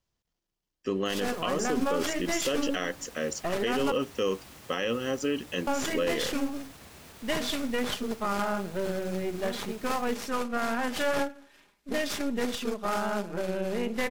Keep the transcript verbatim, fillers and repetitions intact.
The lineup also boasted such acts as Cradle of Filth, Biohazard, and Slayer. Des choux, des choux raves, et de la chicorée sauvage, des choux, des choux raves, et des